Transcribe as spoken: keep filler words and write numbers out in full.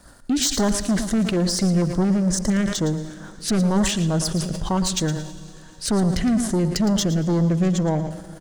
Each dusky figure seemed a breathing statue, so motionless was the posture, so intense the attention of the individual.